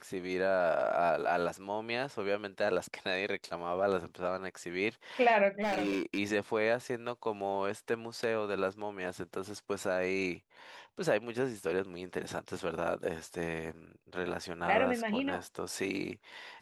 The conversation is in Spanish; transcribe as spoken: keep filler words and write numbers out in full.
exhibir a, a, a las momias, obviamente a las que nadie reclamaba, las empezaban a exhibir Claro, claro. y, y se fue haciendo como este museo de las momias. Entonces, pues hay, pues hay muchas historias muy interesantes, ¿verdad? Este, Claro, me relacionadas con imagino. esto, sí.